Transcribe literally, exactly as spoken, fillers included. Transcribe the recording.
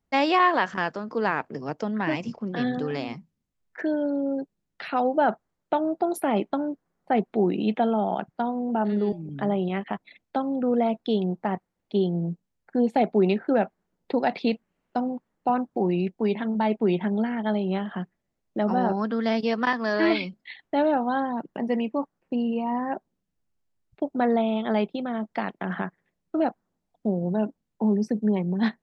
และยากเหรอคะต้นกุหลาบหรือว่าต้นไม้มันที่คุณอ่า บิ่มดูแลคือเขาแบบต้องต้องใส่ต้องใส่ปุ๋ยตลอดต้องอืบำรุงอะไรอย่างมเงี้ยค่ะต้องดูแลกิ่งตัดกิ่งคือใส่ปุ๋ยนี่คือแบบทุกอาทิตย์ต้องป้อนปุ๋ยปุ๋ยทางใบปุ๋ยทางรากอะไรอย่างเงี้ยค่ะแล้วโอ้แบบดูแลเยอะมากเลใช่ยแล้วแบบว่ามันจะมีพวกเพลี้ยพวกแมลงอะไรที่มากัดอะค่ะก็แบบโหแบบโอ้รู้สึกเหนื่อยมาก